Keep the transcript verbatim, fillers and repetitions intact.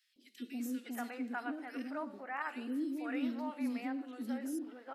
que também estava sendo procurado por envolvimento nos dois, nos